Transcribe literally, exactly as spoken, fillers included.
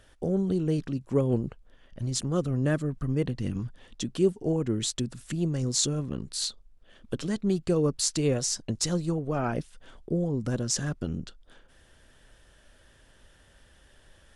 only lately grown, and his mother never permitted him to give orders to the female servants. But let me go upstairs and tell your wife all that has happened."